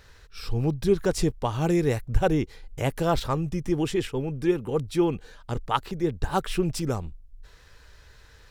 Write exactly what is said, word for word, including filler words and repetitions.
সমুদ্রের কাছে পাহাড়ের একধারে একা শান্তিতে বসে সমুদ্রের গর্জন আর পাখিদের ডাক শুনছিলাম।